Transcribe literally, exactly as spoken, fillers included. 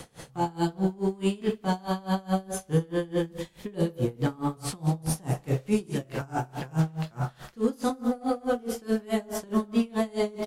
Par où il passe, le vieux dans son sac, puis crac, crac, crac, tout s'envole et se verse, l'on dirait